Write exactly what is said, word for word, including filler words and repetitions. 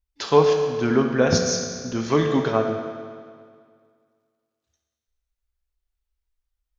Limitrophe de l'oblast de Volgograd.